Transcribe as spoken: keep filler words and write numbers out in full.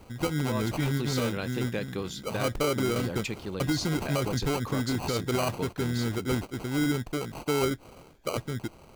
Well, it's beautifully said, and I think that goes, that really articulates what's at the crux of House of Cards book. It's a really important story that I think